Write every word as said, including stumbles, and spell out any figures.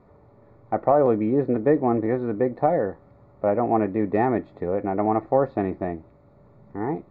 I probably will be using the big one because of the big tire, but I don't want to do damage to it, and I don't want to force anything. Alright?